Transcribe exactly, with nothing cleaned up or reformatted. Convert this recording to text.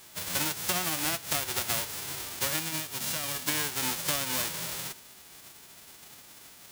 and the sun on that side of the house. We're ending it with sour beers in the sun, like